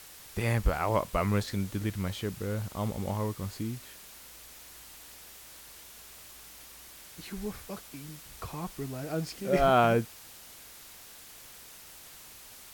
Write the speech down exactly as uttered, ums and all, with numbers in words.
Damn, but, I, but I'm risking deleting my shit, bro. I'm, I'm on hard work on Siege. You were fucking copper, like I'm just kidding. Uh,